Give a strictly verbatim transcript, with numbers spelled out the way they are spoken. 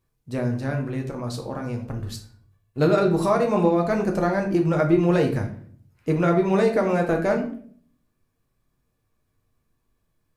Jangan-jangan beliau termasuk orang yang pendusta. Lalu Al-Bukhari membawakan keterangan Ibnu Abi Mulaika. Ibnu Abi Mulaika mengatakan,